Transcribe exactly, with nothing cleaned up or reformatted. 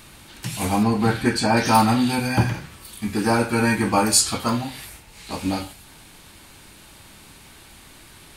और हम लोग बैठ के चाय का आनंद ले रहे हैं, इंतजार कर रहे हैं कि बारिश खत्म हो तो अपना